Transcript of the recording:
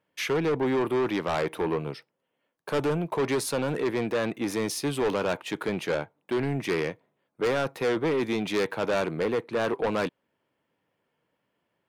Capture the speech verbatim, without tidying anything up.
şöyle buyurduğu rivayet olunur. Kadın kocasının evinden izinsiz olarak çıkınca, dönünceye veya tevbe edinceye kadar melekler ona